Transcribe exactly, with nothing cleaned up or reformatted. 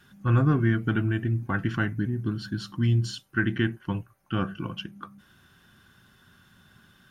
Another way of eliminating quantified variables is Quine's predicate functor logic.